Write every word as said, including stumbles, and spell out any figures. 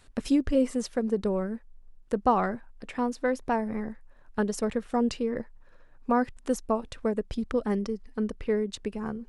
A few paces from the door, the bar, a transverse barrier, and a sort of frontier, marked the spot where the people ended and the peerage began.